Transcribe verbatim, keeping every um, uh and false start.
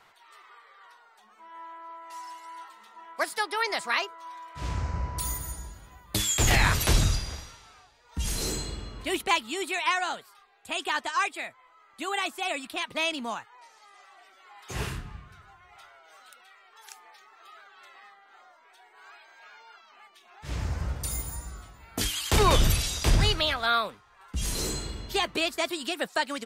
We're still doing this, right? Douchebag, use your arrows. Take out the archer. Do what I say or you can't play anymore. Leave me alone. Yeah, bitch, that's what you get for fucking with